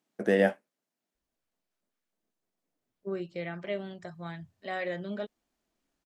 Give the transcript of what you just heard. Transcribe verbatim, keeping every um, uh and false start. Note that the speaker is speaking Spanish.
de allá? Uy, qué gran pregunta, Juan. La verdad nunca